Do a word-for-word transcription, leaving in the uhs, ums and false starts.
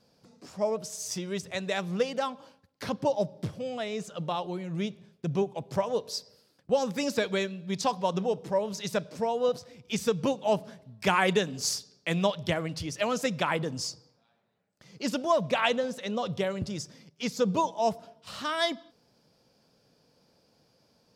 Proverbs series, and they have laid down a couple of points about when we read the book of Proverbs. One of the things that when we talk about the book of Proverbs is that Proverbs is a book of guidance and not guarantees. Everyone say guidance. It's a book of guidance and not guarantees. It's a book of high